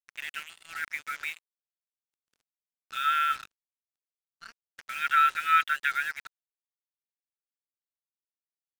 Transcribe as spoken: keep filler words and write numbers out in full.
Ini dulu review kami. Uh, kalau ada salah dan jaganya kita